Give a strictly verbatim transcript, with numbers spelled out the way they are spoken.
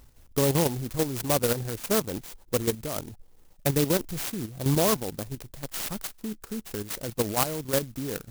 Going home, he told his mother and her servants what he had done, and they went to see and marveled that he could catch such fleet creatures as the wild red deer